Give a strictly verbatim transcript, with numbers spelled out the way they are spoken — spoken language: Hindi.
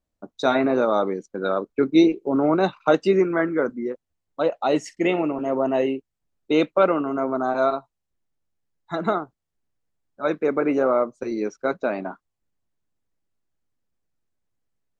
चाइना जवाब है इसका जवाब, क्योंकि उन्होंने हर चीज इन्वेंट कर दी है भाई। आइसक्रीम उन्होंने बनाई, पेपर उन्होंने बनाया, है ना। भाई पेपर ही जवाब सही है इसका, चाइना।